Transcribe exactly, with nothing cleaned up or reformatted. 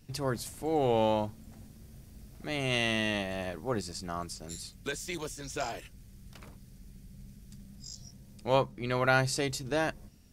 Towards full. Man, what is this nonsense? Let's see what's inside. Well, you know what I say to that?